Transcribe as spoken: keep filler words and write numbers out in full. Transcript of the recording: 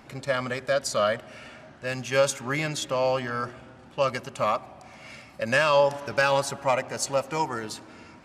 contaminate that side, then just reinstall your plug at the top. And now the balance of product that's left over is